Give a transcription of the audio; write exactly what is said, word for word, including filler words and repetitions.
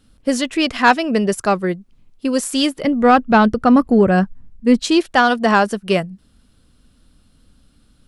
His retreat having been discovered, he was seized and brought bound to Kamakura, the chief town of the House of Gen.